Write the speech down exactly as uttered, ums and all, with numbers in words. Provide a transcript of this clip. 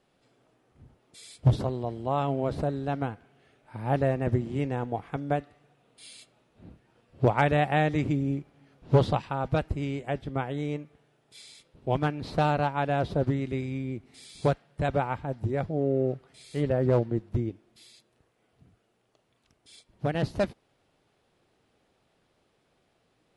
وصلى الله وسلم على نبينا محمد وعلى آله وصحابته أجمعين ومن سار على سبيله واتبع هديه إلى يوم الدين. ونستفيد